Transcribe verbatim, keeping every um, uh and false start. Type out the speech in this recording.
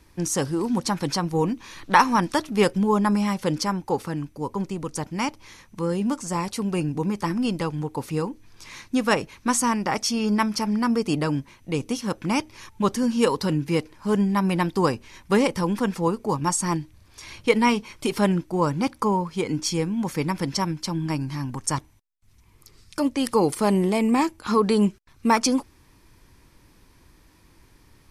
sở hữu một trăm phần trăm vốn, đã hoàn tất việc mua năm mươi hai phần trăm cổ phần của công ty bột giặt Nét với mức giá trung bình bốn mươi tám nghìn đồng một cổ phiếu. Như vậy, Masan đã chi năm trăm năm mươi tỷ đồng để tích hợp Nét, một thương hiệu thuần Việt hơn năm mươi năm tuổi, với hệ thống phân phối của Masan. Hiện nay, thị phần của Netco hiện chiếm một phẩy năm phần trăm trong ngành hàng bột giặt. Công ty cổ phần Landmark Holding, mã chứng